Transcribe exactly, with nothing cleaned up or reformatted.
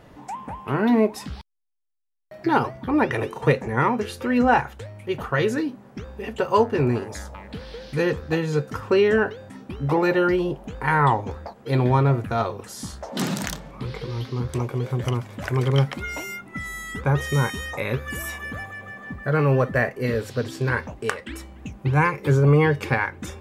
Alright. No, I'm not gonna quit now. There's three left. Are you crazy? We have to open these. There, there's a clear, glittery owl in one of those. Come on, come on, come on, come on, come on, come on, come on, come on. That's not it. I don't know what that is, but it's not it. That is a meerkat.